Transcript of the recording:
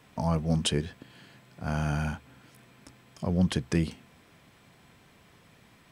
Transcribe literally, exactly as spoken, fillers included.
I wanted uh, I wanted the